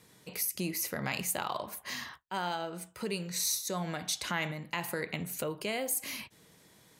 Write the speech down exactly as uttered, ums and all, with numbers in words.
excuse for myself of putting so much time and effort and focus